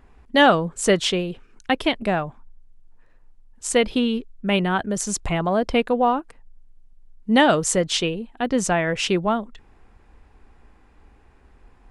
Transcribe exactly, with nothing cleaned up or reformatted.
"No," said she, "I can't go." Said he, "May not Missus Pamela take a walk?" "No," said she, "I desire she won't."